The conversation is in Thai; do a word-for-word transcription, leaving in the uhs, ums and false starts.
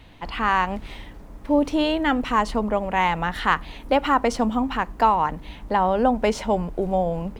ทางผู้ที่นำพาชมโรงแรมอะค่ะได้พาไปชมห้องพักก่อนแล้วลงไปชมอุโมงค์